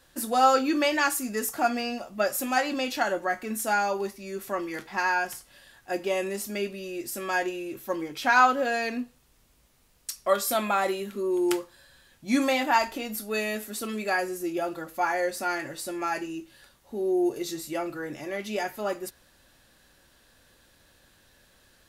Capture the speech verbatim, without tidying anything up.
As well, you may not see this coming, but somebody may try to reconcile with you from your past. Again, this may be somebody from your childhood or somebody who you may have had kids with. For some of you guys, is a younger fire sign or somebody who is just younger in energy. I feel like this